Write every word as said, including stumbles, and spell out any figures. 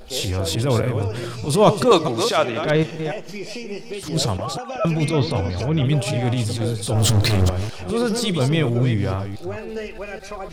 洗哦，洗在我的 app。我说啊，个股下跌该出场嘛，三步骤扫描。我里面举一个例子，就是中枢 K Y， 我说是基本面无语啊。